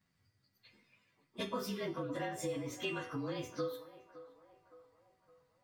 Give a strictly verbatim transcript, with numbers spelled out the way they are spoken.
Es posible encontrarse en esquemas como estos